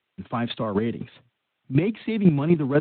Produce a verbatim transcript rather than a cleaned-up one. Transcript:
and five-star ratings. Make saving money the